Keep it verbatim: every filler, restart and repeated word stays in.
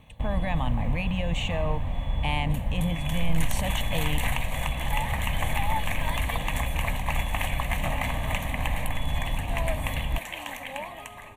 program, on my radio show, and it has been such a